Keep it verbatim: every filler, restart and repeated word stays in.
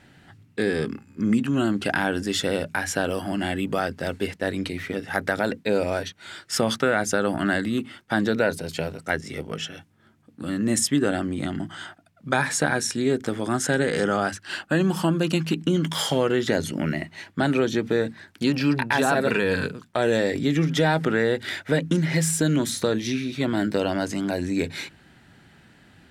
میدونم که ارزش اثر هنری باید در بهترین کیفیت حداقل ارائهش، ساخت اثر هنری پنجاه درصد شاید قضیه باشه، نسبی دارم میگم، بحث اصلی اتفاقا سر ارائه است. ولی میخوام بگم که این خارج از اونه. من راجع به یه جور جبره، آره یه جور جبره و این حس نوستالژیکی که من دارم از این قضیه